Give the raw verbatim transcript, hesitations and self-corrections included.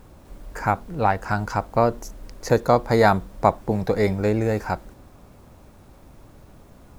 ครับหลายครั้งครับก็เชิดก็พยายามปรับปรุงตัวเองเรื่อยๆครับ